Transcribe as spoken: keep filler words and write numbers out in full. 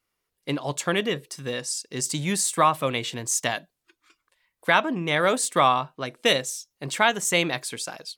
An alternative to this is to use straw phonation instead. Grab a narrow straw like this and try the same exercise.